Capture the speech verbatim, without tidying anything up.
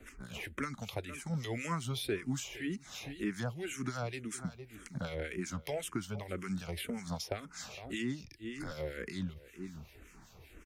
je suis plein de contradictions, mais au moins je sais où je suis et vers où je voudrais aller doucement. Euh, et je pense que je vais dans la bonne direction en faisant ça. Et, et, euh, et le... Et le